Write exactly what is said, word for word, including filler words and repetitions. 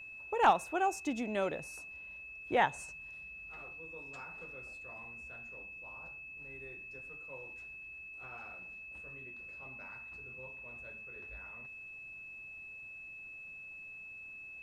What else? What else did you notice? Yes? Uh, well, the lack of a strong central plot made it difficult uh, for me to come back to the book once I'd put it down.